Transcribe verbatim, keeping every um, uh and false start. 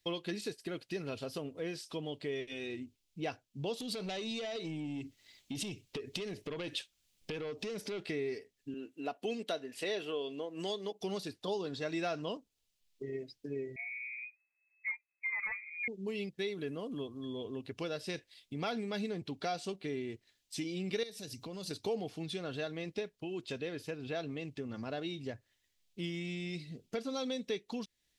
por lo que dices, creo que tienes la razón. Es como que, ya, vos usas la I A y, y sí, te- tienes provecho, pero tienes, creo que, l- la punta del cerro, no, no, no conoces todo en realidad, ¿no? Este, muy increíble, ¿no? Lo, lo, lo que puede hacer. Y más me imagino en tu caso que si ingresas y conoces cómo funciona realmente, pucha, debe ser realmente una maravilla. Y personalmente,